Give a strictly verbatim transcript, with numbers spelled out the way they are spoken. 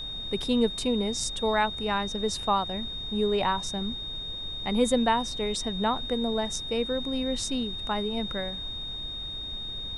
The king of Tunis tore out the eyes of his father, Uliassim, and his ambassadors have not been the less favorably received by the emperor.